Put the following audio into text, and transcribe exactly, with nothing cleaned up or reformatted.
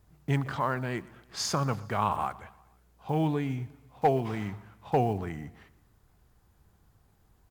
incarnate Son of God. Holy, holy, holy